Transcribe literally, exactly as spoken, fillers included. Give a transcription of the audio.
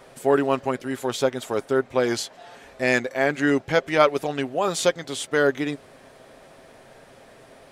forty-one point three four seconds for a third place. And Andrew Pepiot with only one second to spare, getting